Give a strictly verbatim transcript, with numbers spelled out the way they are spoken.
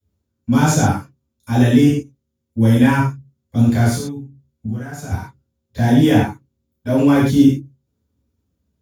masa, alale, waina, fankaso, gurasa, taliya, ɗanwake.